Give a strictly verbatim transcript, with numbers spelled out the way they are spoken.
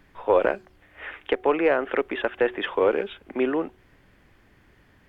χώρα και πολλοί άνθρωποι σε αυτές τις χώρες μιλούν